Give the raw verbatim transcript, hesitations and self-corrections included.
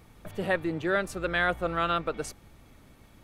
You have to have the endurance of the marathon runner, but the